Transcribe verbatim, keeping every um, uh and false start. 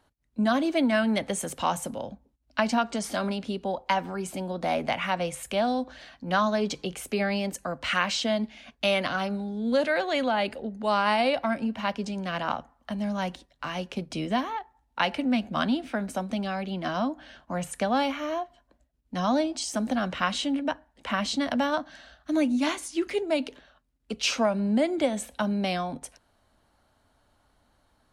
not even knowing that this is possible. I talk to so many people every single day that have a skill, knowledge, experience, or passion, and I'm literally like, why aren't you packaging that up? And they're like, I could do that? I could make money from something I already know, or a skill I have, knowledge, something I'm passionate about, passionate about. I'm like, yes, you can make a tremendous amount